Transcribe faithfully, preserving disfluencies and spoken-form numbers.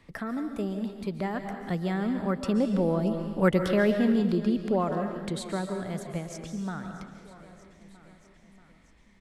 A common thing to duck a young or timid boy, or to carry him into deep water to struggle as best he might.